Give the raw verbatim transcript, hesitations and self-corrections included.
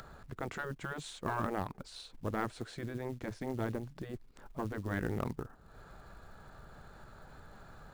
The contributors are anonymous, but I have succeeded in guessing the identity of the greater number.